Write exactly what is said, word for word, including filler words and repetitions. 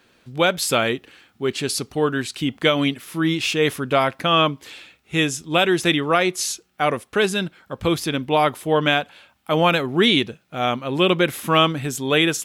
website, which his supporters keep going, free schaefer dot com. His letters that he writes out of prison are posted in blog format. I want to read um, a little bit from his latest